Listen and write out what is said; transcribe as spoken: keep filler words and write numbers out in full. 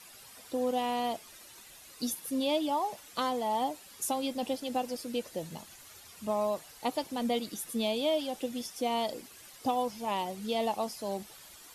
które istnieją, ale są jednocześnie bardzo subiektywne, bo efekt Mandeli istnieje i oczywiście to, że wiele osób